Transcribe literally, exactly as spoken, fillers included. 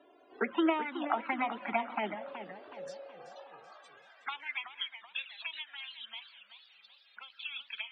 内側にお下がりください。まもなく列車が参ります。ご注意ください。